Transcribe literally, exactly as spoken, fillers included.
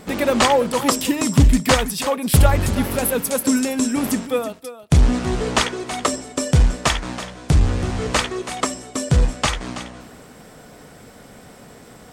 Digga, der Maul, doch ich kill Groupie Girls. Ich hau den Stein in die Fresse, als wärst du Lil Lucy Bird.